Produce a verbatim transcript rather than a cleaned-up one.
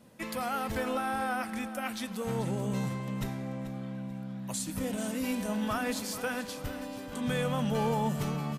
A apelar, gritar de dor, ao se ver ainda mais distante do meu amor.